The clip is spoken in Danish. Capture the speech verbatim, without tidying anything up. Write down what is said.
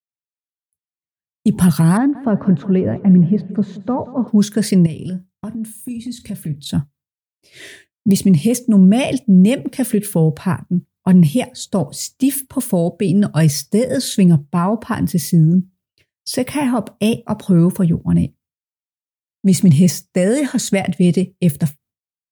I paraden for at kontrollere, at min hest forstår og husker signalet, og den fysisk kan flytte sig. Hvis min hest normalt nemt kan flytte forparten, og den her står stift på forbenene og i stedet svinger bagparten til siden, så kan jeg hoppe af og prøve fra jorden af. Hvis min hest stadig har svært ved det efter